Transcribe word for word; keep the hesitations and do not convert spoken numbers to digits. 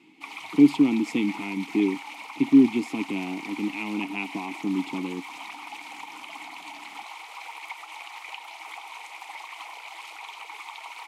close to around the same time, too. I think we were just like a like an hour and a half off from each other.